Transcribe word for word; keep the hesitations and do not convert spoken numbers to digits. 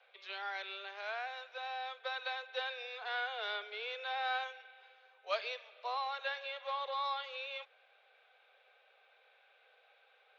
اجعل هذا بلدا آمنا وإذ قال إبراهيم